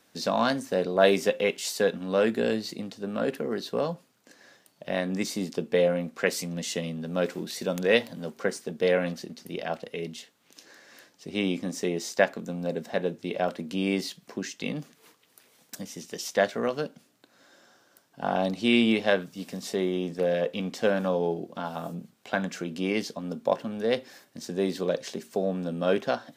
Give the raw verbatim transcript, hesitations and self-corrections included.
designs. They laser etch certain logos into the motor as well. And this is the bearing pressing machine. The motor will sit on there and they'll press the bearings into the outer edge. So here you can see a stack of them that have had the outer gears pushed in. This is the stator of it. Uh, and here you have, you can see the internal um, planetary gears on the bottom there, and so these will actually form the motor